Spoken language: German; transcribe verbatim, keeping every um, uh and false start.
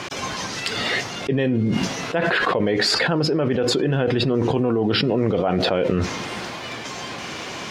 In den Duck-Comics kam es immer wieder zu inhaltlichen und chronologischen Ungereimtheiten.